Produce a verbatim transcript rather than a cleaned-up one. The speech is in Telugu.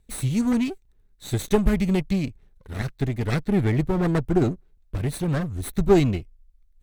సీఈఓని సిస్టం బయటికి నెట్టి రాత్రికి రాత్రి వెళ్ళిపోమన్నప్పుడు పరిశ్రమ విస్తుపోయింది.